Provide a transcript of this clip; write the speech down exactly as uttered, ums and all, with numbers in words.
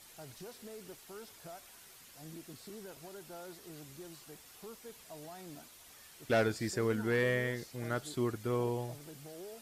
I've just made the first cut, and you can see that what it does is it gives the perfect alignment. Claro, si se vuelve un absurdo